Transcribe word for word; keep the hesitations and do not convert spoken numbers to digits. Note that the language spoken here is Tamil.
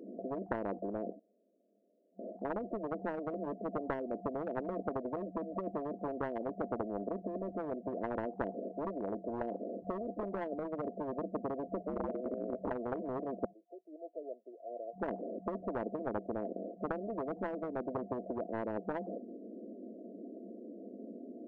பாராட்டினார். அனைத்து விவசாயிகளும் ஏற்றுக்கொண்டால் மட்டுமே அன்னூர் பகுதியில் பெண்கள் தொழிற்கூண்டா அமைக்கப்படும் என்று திமுக எம்பி ஆர் ஆசா உறுதியளித்துள்ளார். தொழிற்கூண்டா அமைவதற்கு எதிர்ப்பு தெரிவித்து விவசாயிகளை நேரில் சந்தித்து திமுக எம்பி ஆர் ஆசா பேச்சுவார்த்தை நடத்தினார். தொடர்ந்து விவசாயிகள் மத்தியில் பேசிய ஆர் ஆசா